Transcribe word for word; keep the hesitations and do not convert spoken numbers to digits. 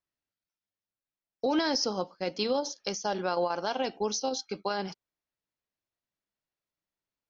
Uno de sus objetivos es salvaguardar recursos que puedan estar en peligro.